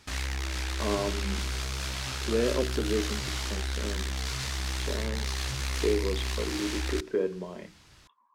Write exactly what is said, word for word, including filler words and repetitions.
um, where observation is concerned, Chang's day was already prepared mind.